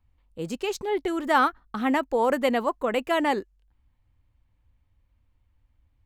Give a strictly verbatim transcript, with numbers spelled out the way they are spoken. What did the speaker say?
Educational tour தான், ஆனா போறது என்னவோ கொடைக்கானல்.